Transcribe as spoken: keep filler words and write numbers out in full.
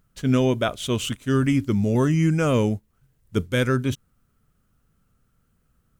to know about Social Security. The more you know, the better decision.